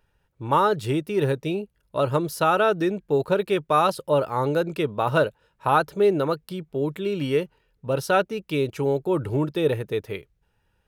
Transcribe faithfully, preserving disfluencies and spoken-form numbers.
माँ झेती रहतीं, और हम सारा दिन, पोखर के पास, और आंगन के बाहर, हाथ में नमक की पोटली लिए, बरसाती केंचुओं को ढूंढते रहते थे.